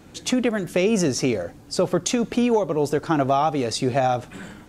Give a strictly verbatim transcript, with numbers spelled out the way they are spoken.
Two different phases here. So for two p orbitals, they're kind of obvious. You have